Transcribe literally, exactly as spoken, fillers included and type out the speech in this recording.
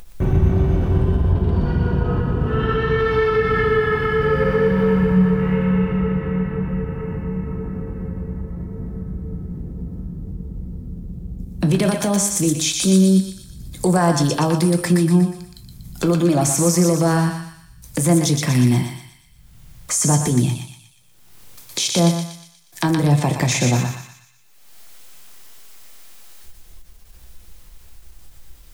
Vydavatelství Čtení uvádí audioknihu Ludmila Svozilová Zemříkajné. Svatyně. Čte Andrea Farkašová.